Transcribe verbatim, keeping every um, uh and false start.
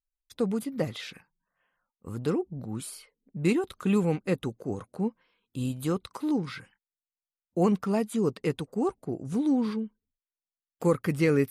Что будет дальше? Вдруг гусь берет клювом эту корку и идет к луже. Он кладет эту корку в лужу. Корка делает